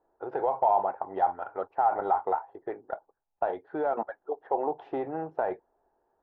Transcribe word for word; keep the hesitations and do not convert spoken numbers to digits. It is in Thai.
รู้สึกว่าพอมาทำยำอะรสชาติมันหลากหลายขึ้นแบบใส่เครื่องเป็นลูกชงลูกชิ้นใส่